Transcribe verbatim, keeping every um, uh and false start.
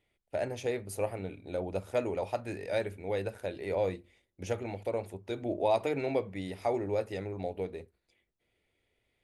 فانا شايف بصراحه ان لو دخلوا لو حد عرف ان هو يدخل الاي اي بشكل محترم في الطب، واعتقد ان هم بيحاولوا دلوقتي يعملوا الموضوع ده،